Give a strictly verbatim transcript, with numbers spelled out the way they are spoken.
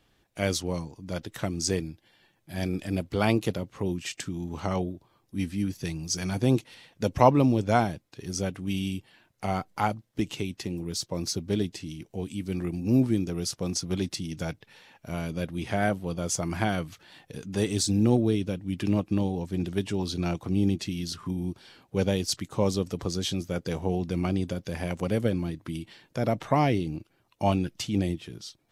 as well that comes in, and, and a blanket approach to how we view things. And I think the problem with that is that we are abdicating responsibility, or even removing the responsibility that uh, that we have, or that some have. There is no way that we do not know of individuals in our communities who, whether it's because of the positions that they hold, the money that they have, whatever it might be, that are prying on teenagers.